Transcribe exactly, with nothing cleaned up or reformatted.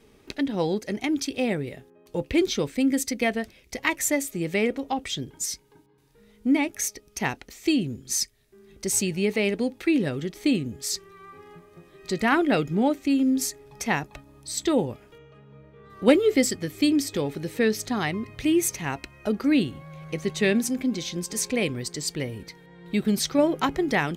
and hold an empty area, or pinch your fingers together to access the available options. Next, tap Themes to see the available preloaded themes. To download more themes, tap Store. When you visit the theme store for the first time, please tap Agree if the Terms and Conditions disclaimer is displayed. You can scroll up and down